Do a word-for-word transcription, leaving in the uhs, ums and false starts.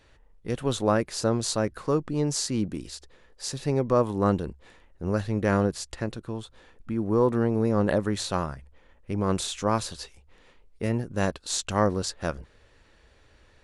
It was like some cyclopean sea beast sitting above London and letting down its tentacles bewilderingly on every side, a monstrosity in that starless heaven.